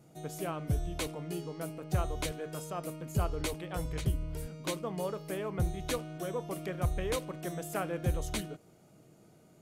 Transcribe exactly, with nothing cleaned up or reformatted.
Se han metido conmigo, me han tachado de retrasado, han pensado en lo que han querido. Gordo, moro, feo, me han dicho huevo porque rapeo, porque me sale de los juidos.